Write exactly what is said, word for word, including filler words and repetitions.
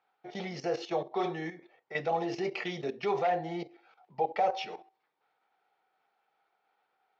L'utilisation connue est dans les écrits de Giovanni Boccaccio.